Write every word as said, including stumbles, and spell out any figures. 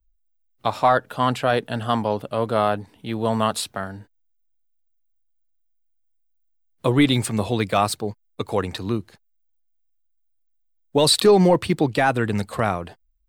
A heart contrite and humbled, O God, you will not spurn. A reading from the Holy Gospel according to Luke. While still more people gathered in the crowd,